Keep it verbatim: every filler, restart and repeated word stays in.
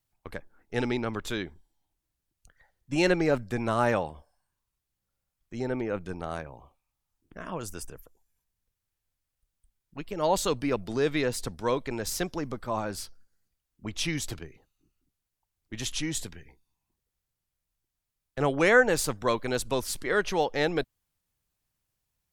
Okay, enemy number two. The enemy of denial. The enemy of denial. Now, how is this different? We can also be oblivious to brokenness simply because we choose to be. We just choose to be. An awareness of brokenness, both spiritual and material,